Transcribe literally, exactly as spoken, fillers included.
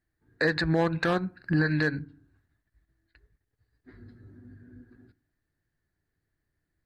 Edmonton, London.